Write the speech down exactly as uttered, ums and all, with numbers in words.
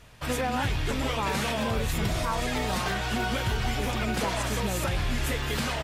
Gorilla in the bar noticed him prowling along with Invest's motor.